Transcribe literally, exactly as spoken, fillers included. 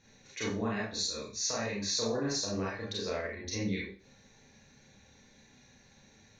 after one episode, citing soreness and lack of desire to continue.